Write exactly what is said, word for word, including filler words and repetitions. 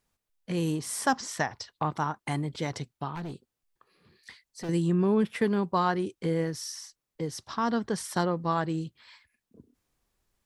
a subset of our energetic body. So the emotional body is, is part of the subtle body,